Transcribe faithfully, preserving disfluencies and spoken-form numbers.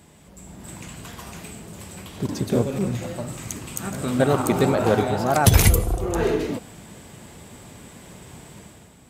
tujuh dua puluh kan lebih tim dua ribu lima ratus.